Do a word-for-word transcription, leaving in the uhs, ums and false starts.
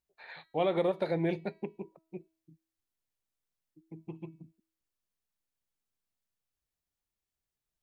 ولا جربت اغني لها.